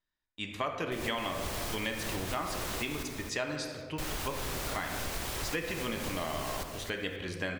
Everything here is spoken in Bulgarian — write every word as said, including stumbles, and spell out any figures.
И двата региона, Донецк и Луганск, да имат специален статут в Украйна. След идването на последния президент